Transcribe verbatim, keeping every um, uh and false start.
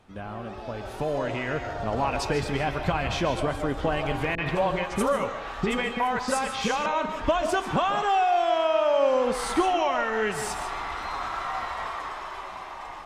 Down and played forward here, and a lot of space to be had for Kaya Schultz. Referee playing advantage, ball gets through. Teammate far side, shot on by Zapata! Scores!